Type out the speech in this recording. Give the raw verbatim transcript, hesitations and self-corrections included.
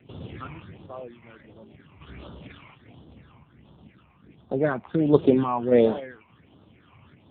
I got two looking my way.